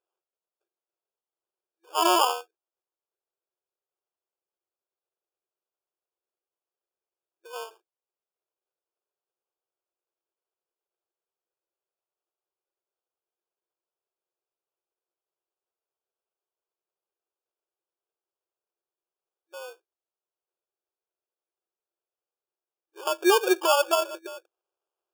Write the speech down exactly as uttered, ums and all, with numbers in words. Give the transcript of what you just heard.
मतलब